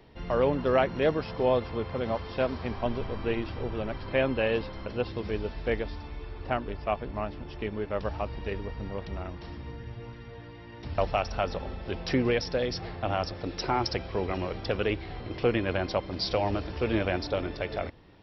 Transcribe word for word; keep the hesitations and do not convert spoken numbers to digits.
Our own direct labour squads will be putting up seventeen hundred of these over the next ten days, and this will be the biggest temporary traffic management scheme we've ever had to deal with in Northern Ireland. Belfast has the two race days and has a fantastic programme of activity, including events up in Stormont, including events down in Titanic.